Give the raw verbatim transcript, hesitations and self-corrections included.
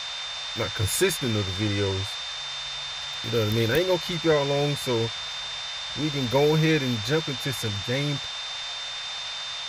not consistent of the videos. You know what I mean? I ain't gonna keep y'all long, so we can go ahead and jump into some game